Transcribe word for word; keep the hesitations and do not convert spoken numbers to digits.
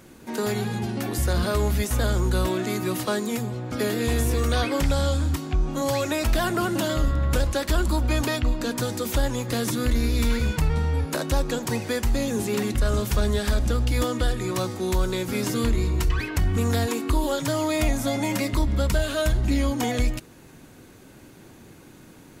Usahau visanga ulivyofanyiwa. Eh, si unaona muonekano na nataka kupembe katoto fani kazuri. Nataka nikupe penzi litalofanya hata ukiwa mbali wakuone vizuri. Ningalikuwa na uwezo ningekupa bahari umiliki.